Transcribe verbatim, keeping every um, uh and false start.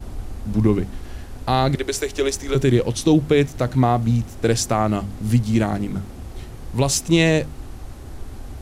budovy. A kdybyste chtěli z této hry odstoupit, tak má být trestána vydíráním. Vlastně